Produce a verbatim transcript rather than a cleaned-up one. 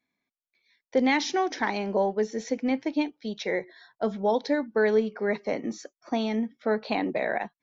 The National Triangle was a significant feature of Walter Burley Griffin's plan for Canberra.